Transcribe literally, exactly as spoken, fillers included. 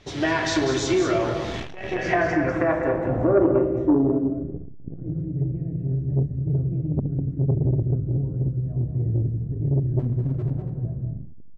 max or zero, that just has the effect of converting it to